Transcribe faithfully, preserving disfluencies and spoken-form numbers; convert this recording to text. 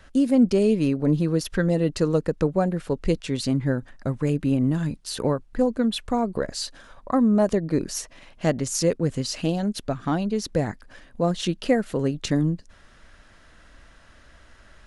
Even Davy, when he was permitted to look at the wonderful pictures in her Arabian Nights or Pilgrim's Progress or Mother Goose, had to sit with his hands behind his back while she carefully turned